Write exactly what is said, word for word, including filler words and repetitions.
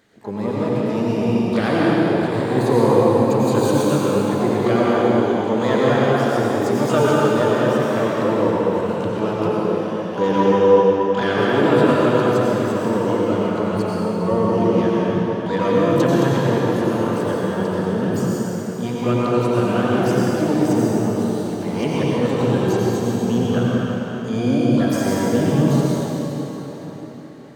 Como que tiene callo, eso muchos se asustan de lo que tiene callo, comerla, si no sabes comerla, se cae todo tu plato, pero a algunos la platos se les todo gorda, no comes como liviana, pero hay mucha mucha gente que se la hace algunas. Y en cuanto a los tamales, aquí lo decimos diferente, nosotros le decimos pinta y la servimos